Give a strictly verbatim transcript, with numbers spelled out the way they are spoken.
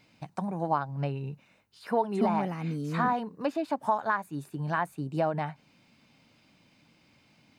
ต้องระวังในช่วงนี้แหละใช่ไม่ใช่เฉพาะราศีสิงห์ราศีเดียวนะ